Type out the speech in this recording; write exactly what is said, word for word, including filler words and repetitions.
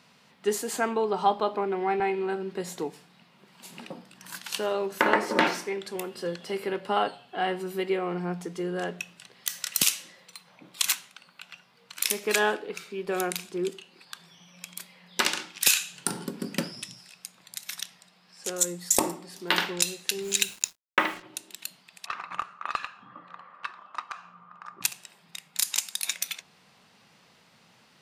disassemble the hop up on the Y nine eleven pistol. So first I'm just going to want to take it apart. I have a video on how to do that. Check it out if you don't know how to do it. So you just going to dismantle everything.